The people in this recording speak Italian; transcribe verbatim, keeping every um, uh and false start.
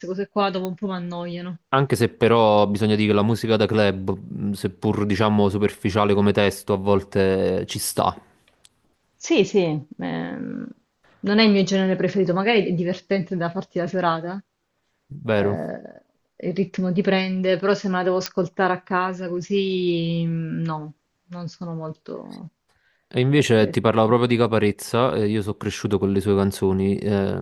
queste cose qua dopo un po' mi annoiano. Anche se però bisogna dire che la musica da club, mh, seppur diciamo superficiale come testo, a volte ci sta. Sì, sì, ehm, non è il mio genere preferito, magari è divertente da farti la serata, Vero? eh, il ritmo ti prende, però se me la devo ascoltare a casa così, mm, no, non sono molto... E invece ti eh, parlavo proprio di Caparezza, eh, io sono cresciuto con le sue canzoni, eh,